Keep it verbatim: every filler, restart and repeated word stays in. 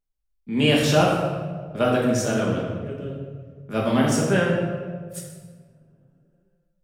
מעכשיו ועד הכניסה לעולם. והבמאי מספר